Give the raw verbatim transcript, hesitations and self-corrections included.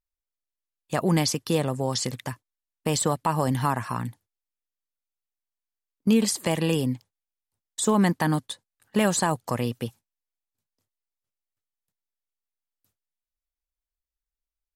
Ja unesi kielovuosilta vei sua pahoin harhaan. Nils Ferlin, suomentanut Leo Saukkoriipi.